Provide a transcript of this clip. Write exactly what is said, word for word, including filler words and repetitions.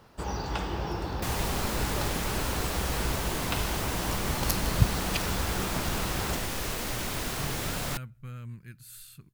Um, it's